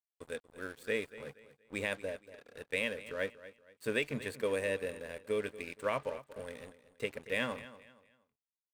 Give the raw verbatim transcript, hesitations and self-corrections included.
that we're safe. Like, we have that advantage, right? So they can just go ahead and uh, go to the drop-off point and take them down.